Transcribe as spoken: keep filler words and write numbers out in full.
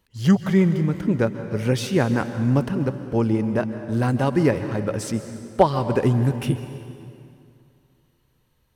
ꯌꯨꯀ꯭ꯔꯦꯟꯒꯤ ꯃꯊꯪꯗ ꯔꯁꯤꯌꯥꯅ ꯃꯊꯪꯗ ꯄꯣꯂꯦꯟꯗ ꯂꯥꯟꯗꯥꯕ ꯌꯥꯏ ꯍꯥꯏꯕ ꯑꯁꯤ ꯄꯥꯕꯗ ꯑꯩ ꯉꯛꯈꯤ꯫